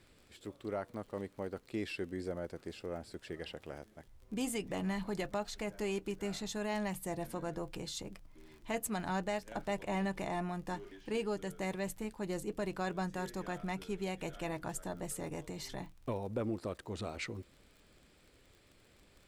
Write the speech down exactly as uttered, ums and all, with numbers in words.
struktúráknak, amik majd a későbbi üzemeltetés során szükségesek lehetnek. Bízik benne, hogy a Paks kettő építése során lesz erre fogadókészség. Hetzman Albert, a pé e ká elnöke elmondta, régóta tervezték, hogy az ipari karbantartókat meghívják egy kerekasztal beszélgetésre. A bemutatkozáson